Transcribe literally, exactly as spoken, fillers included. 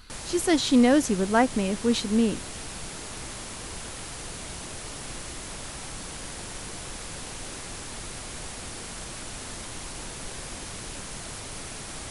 She says she knows he would like me if we should meet.